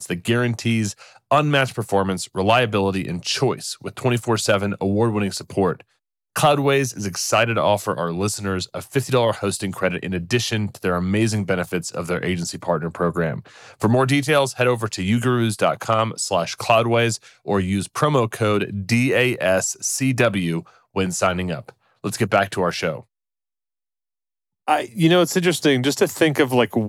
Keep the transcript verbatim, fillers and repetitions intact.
that guarantees unmatched performance, reliability, and choice with twenty-four seven award-winning support. Cloudways is excited to offer our listeners a fifty dollars hosting credit in addition to their amazing benefits of their agency partner program. For more details, head over to ugurus.com slash cloudways or use promo code D A S C W when signing up. Let's get back to our show. I, you know, it's interesting just to think of like